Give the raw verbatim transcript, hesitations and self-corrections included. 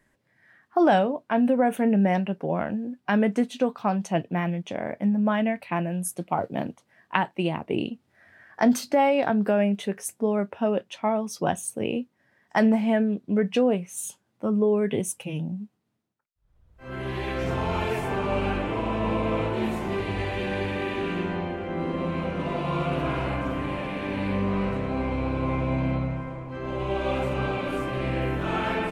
Hello, I'm the Reverend Amanda Bourne. I'm a digital content manager in the Minor Canons department at the Abbey, and today I'm going to explore poet Charles Wesley and the hymn Rejoice, the Lord is King.